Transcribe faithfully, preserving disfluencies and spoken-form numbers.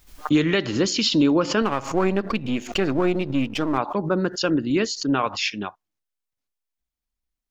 Yella-d d asisen iwatan ɣef wayen akk i d-yefka d wayen i d-yeǧǧa Meɛtub ama d tamedyazt neɣ d ccna.